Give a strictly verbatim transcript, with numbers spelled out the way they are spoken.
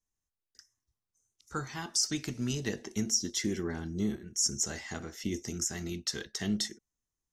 Perhaps we could meet at the Institute around noon, since I have a few things I need to attend to.